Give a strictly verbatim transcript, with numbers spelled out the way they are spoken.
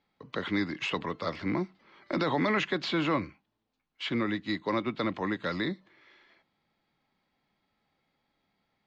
παιχνίδι στο πρωτάθλημα. Ενδεχομένως και τη σεζόν. Συνολική εικόνα του ήταν πολύ καλή.